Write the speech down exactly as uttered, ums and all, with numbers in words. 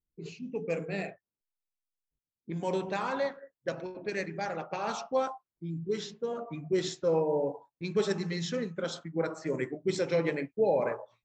vissuto per me, in modo tale da poter arrivare alla Pasqua in, questo, in, questo, in questa dimensione di trasfigurazione, con questa gioia nel cuore,